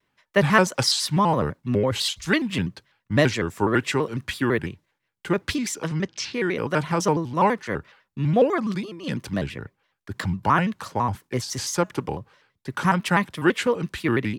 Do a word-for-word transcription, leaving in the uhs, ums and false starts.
that has a smaller, more stringent measure for ritual impurity to a piece of material that has a larger, more lenient measure, the combined cloth is susceptible to contract ritual impurity